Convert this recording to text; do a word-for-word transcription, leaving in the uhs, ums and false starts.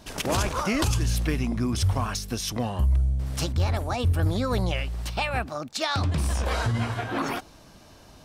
Why did the spitting goose cross the swamp? To get away from you and your terrible jokes.